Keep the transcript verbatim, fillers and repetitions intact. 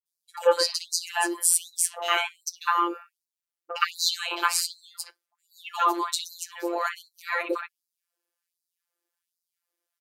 promoted in two thousand six, and um, actually I see you all watching this award very much.